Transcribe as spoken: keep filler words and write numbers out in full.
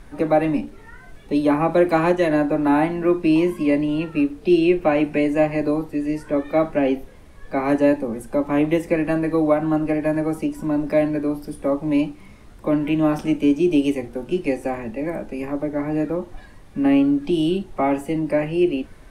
के बारे में। तो यहाँ पर कहा जाए ना तो नाइन रुपीज़ यानी फिफ्टी फाइव पैसा है दोस्त इस स्टॉक का प्राइस कहा जाए तो। इसका फाइव डेज का रिटर्न देखो, वन मंथ का रिटर्न देखो, सिक्स मंथ का एंड दोस्त स्टॉक में कंटिन्यूसली तेजी देख ही सकते हो कि कैसा है, ठीक है। तो यहाँ पर कहा जाए तो नाइन्टी परसेंट का ही